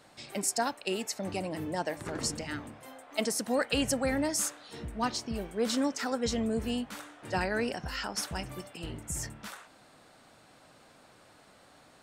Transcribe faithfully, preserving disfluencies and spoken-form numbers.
and stop AIDS from getting another first down. And to support AIDS awareness, watch the original television movie, Diary of a Housewife with AIDS.